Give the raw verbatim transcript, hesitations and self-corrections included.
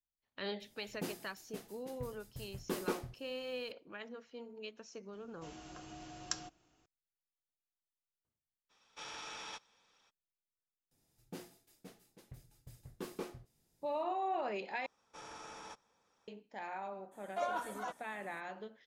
A gente pensa que tá seguro, que sei lá o quê, mas no fim ninguém tá seguro, não. Foi! Aí tal, o coração se disparado.